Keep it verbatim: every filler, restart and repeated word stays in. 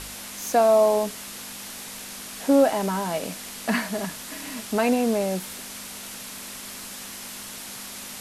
So, who am I? My name is